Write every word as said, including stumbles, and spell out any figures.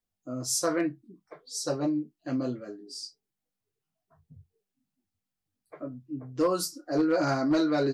uh, seven, seven milliliters values. Uh, those M L values